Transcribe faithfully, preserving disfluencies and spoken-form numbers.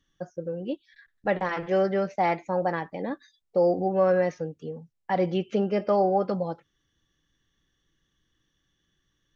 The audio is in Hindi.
सुनूंगी। बट हाँ, जो जो सैड सॉन्ग बनाते हैं ना, तो वो मैं मैं सुनती हूँ। अरिजीत सिंह के तो वो तो बहुत